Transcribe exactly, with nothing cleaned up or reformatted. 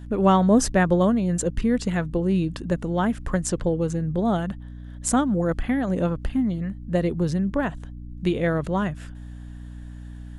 But while most Babylonians appear to have believed that the life principle was in blood, some were apparently of opinion that it was in breath, the air of life.